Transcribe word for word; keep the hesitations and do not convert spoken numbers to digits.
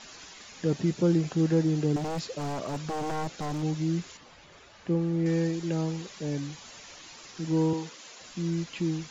The people included in the list are Abdullah Tarmugi, Tung Yue Nang and Goh Ee Choo.